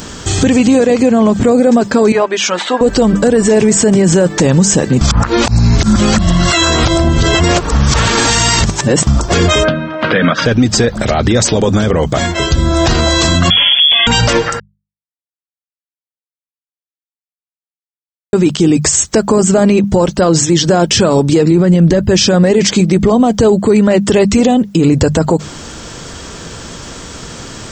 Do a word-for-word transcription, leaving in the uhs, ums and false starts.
Prvi dio regionalnog programa, kao i obično subotom, rezervisan je za temu sedmice. Tema sedmice Radija Slobodna Evropa. Wikileaks, takozvani portal zviždača, objavljivanjem depeša američkih diplomata u kojima je tretiran ili da tako